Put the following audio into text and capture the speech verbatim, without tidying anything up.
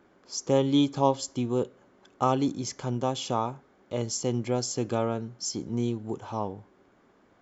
Stanley Toft Stewart Ali Iskandar Shah and Sandrasegaran Sidney Woodhull